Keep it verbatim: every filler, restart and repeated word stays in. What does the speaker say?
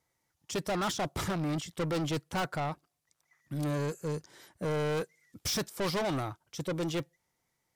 czy ta nasza pamięć to będzie taka yy, yy, przetworzona, czy to będzie